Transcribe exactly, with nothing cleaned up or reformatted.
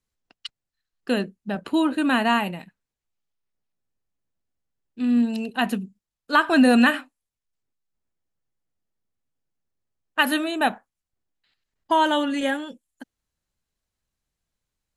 เกิดแบบพูดขึ้นมาได้เนี่ยอืมอาจจะรักเหมือนเดิมนะอาจจะมีแบบพอเราเลี้ยง